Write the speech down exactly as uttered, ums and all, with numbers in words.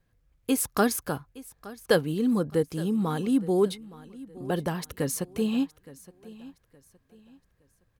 اس قرض کا طویل مدتی مالی بوجھ برداشت کر سکتے ہیں؟